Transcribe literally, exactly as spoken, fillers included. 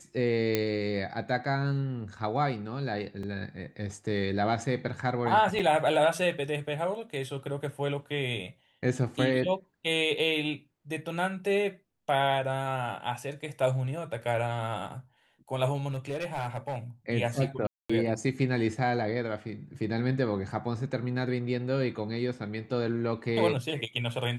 eh, atacan Hawái, ¿no? La, la, eh, este, la base de Pearl Harbor. en- Ah, sí, la, la base de P T P Harbor, que eso creo que fue lo que Eso fue, hizo que el detonante para hacer que Estados Unidos atacara con las bombas nucleares a Japón y así exacto. culminar la Y guerra. así finalizada la guerra, fin- finalmente, porque Japón se termina rindiendo y con ellos también todo el bloque. Bueno, sí, es que aquí no se rinde.